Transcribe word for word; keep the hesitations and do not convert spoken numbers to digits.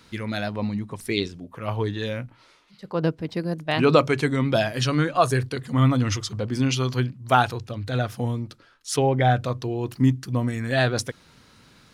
írom eleve mondjuk a Facebookra, hogy csak oda pötyögöd be. Hogy oda pötyögöm be, és ami azért tök, mert nagyon sokszor bebizonyosodott, hogy váltottam telefont, szolgáltatót, mit tudom én, elvesztek